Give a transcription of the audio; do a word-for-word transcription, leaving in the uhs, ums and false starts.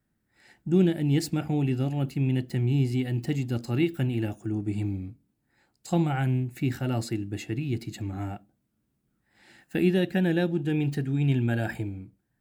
دون أن يسمحوا لذرة من التمييز أن تجد طريقا إلى قلوبهم، طمعا في خلاص البشرية جمعاء. فإذا كان لا بد من تدوين الملاحم